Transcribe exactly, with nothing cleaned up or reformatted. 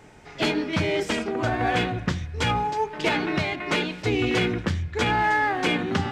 In this world, no can make me feel, girl.